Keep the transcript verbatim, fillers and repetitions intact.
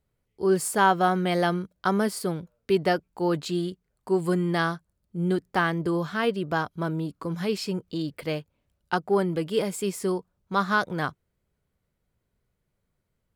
ꯎꯜꯁꯥꯚꯥꯃꯦꯂꯝ ꯑꯃꯁꯨꯡ ꯄꯤꯗꯛꯀꯣꯓꯤ ꯀꯨꯚꯨꯟꯅ ꯅꯨꯠꯇꯥꯟꯗꯨ ꯍꯥꯏꯔꯤꯕ ꯃꯃꯤ ꯀꯨꯝꯍꯩꯁꯤꯡ ꯏꯈ꯭ꯔꯦ, ꯑꯀꯣꯟꯕꯒꯤ ꯑꯁꯤꯁꯨ ꯃꯍꯥꯛꯅ